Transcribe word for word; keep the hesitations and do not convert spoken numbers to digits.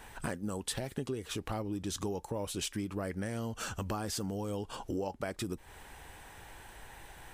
I know technically I should probably just go across the street right now, buy some oil, walk back to the